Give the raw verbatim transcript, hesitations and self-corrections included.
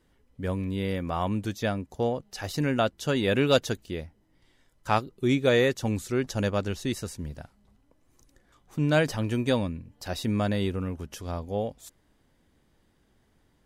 명리에 마음 두지 않고 자신을 낮춰 예를 갖췄기에 각 의가의 정수를 전해받을 수 있었습니다. 훗날 장준경은 자신만의 이론을 구축하고